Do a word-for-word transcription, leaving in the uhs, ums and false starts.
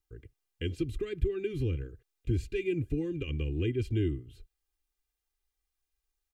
and subscribe to our newsletter to stay informed on the latest news.